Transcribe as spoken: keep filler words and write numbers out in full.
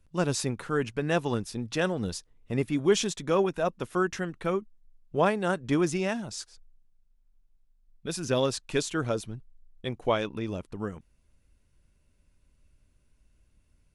Let us encourage benevolence and gentleness, and if he wishes to go without the fur-trimmed coat, why not do as he asks?" Missus Ellis kissed her husband and quietly left the room.